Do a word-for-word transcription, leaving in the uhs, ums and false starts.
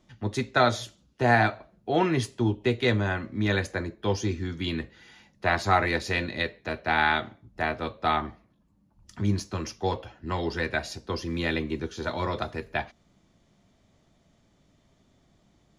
Mutta sitten taas tämä onnistuu tekemään mielestäni tosi hyvin tämä sarja sen, että tämä tää, tota, Winston Scott nousee tässä tosi mielenkiintoisesti. Sä odotat, että